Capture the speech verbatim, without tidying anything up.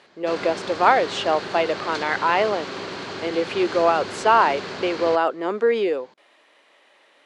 No guest of ours shall fight upon our island, and if you go outside, they will outnumber you.